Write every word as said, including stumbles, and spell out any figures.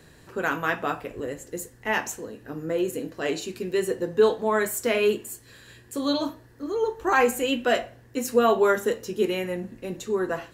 put on my bucket list. It's absolutely amazing place. You can visit the Biltmore Estates. It's a little, a little pricey, but it's well worth it to get in and, and tour the